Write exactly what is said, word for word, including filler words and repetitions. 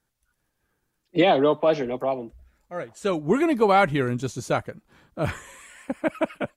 Yeah, real pleasure. No problem. All right. So we're going to go out here in just a second. Uh,